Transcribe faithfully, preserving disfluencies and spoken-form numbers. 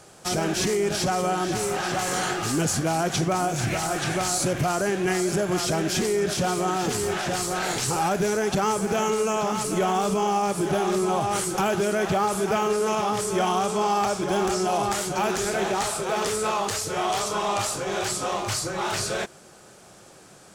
شمشیر شوم مثل اکبر سپر نیزه و شمشیر شوم ادرک عبدالله یا ابا عبدالله ادرک عبدالله یا ابا عبدالله ادرک عبدالله یا ابا عبدالله